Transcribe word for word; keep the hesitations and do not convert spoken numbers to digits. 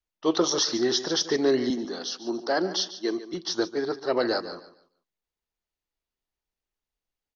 Totes les finestres tenen llindes, muntants i ampits de pedra treballada.